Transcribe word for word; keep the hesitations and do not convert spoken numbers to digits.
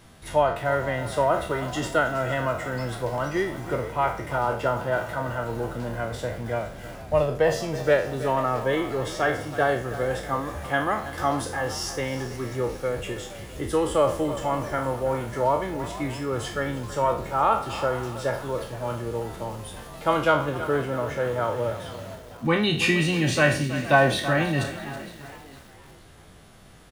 Tight caravan sites where you just don't know how much room is behind you. You've got to park the car, jump out, come and have a look, and then have a second go. One of the best things about Design R V, your Safety Dave reverse camera comes as standard with your purchase. It's also a full-time camera while you're driving, which gives you a screen inside the car to show you exactly what's behind you at all times. Come and jump into the Cruiser and I'll show you how it works. When you're choosing your Safety Dave screen, there's